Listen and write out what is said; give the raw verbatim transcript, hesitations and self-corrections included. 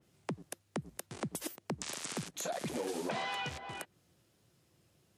Techno rock.